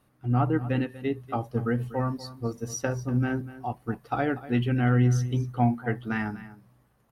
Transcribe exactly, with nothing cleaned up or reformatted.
Another benefit of the reforms was the settlement of retired legionaries in conquered land.